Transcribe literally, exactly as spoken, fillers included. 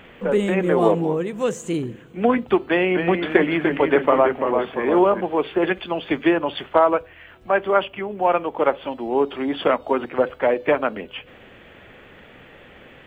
Bem, bem, meu amor. amor. E você? Muito bem, bem muito feliz em poder falar com você. Eu amo você, a gente não se vê, não se fala, mas eu acho que um mora no coração do outro e isso é uma coisa que vai ficar eternamente.